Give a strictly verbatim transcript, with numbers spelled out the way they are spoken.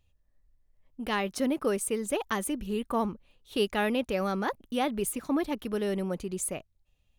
গাৰ্ডজনে কৈছিল যে আজি ভিৰ কম। সেইকাৰণে তেওঁ আমাক ইয়াত বেছি সময় থাকিবলৈ অনুমতি দিছে।